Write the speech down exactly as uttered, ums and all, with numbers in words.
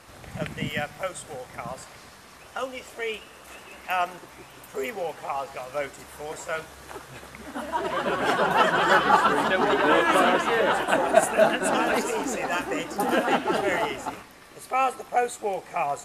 of the uh, post-war cars. Only three um, pre-war cars got voted for, so that's easy, that bit. It's very easy. As far as the post-war cars